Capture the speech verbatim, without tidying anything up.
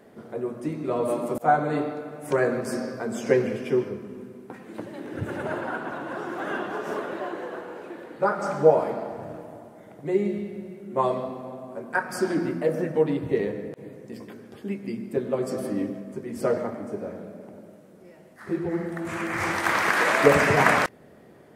and your deep love for family, friends, and strangers' children. That's why me, Mum, and absolutely everybody here is completely delighted for you to be so happy today. People, yes,